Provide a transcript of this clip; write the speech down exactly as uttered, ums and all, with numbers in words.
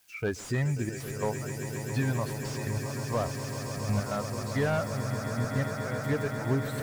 шесть семь двести девяносто семь двадцать. Друзья, вы